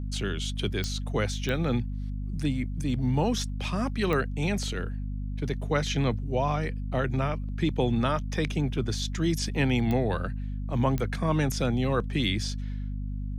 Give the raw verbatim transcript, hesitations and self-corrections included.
answers to this question, and the the most popular answer to the question of why are not people not taking to the streets anymore among the comments on your piece